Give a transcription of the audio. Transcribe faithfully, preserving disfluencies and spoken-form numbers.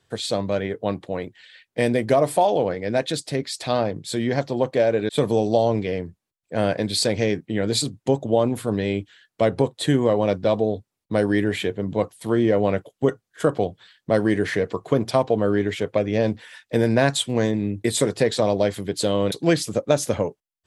for somebody at one point, and they've got a following, and that just takes time. So you have to look at it as sort of a long game, uh, and just saying, hey, you know, this is book one for me. By book two, I want to double my readership. In book three, I want to quit, triple my readership or quintuple my readership by the end. And then that's when it sort of takes on a life of its own. At least that's the hope.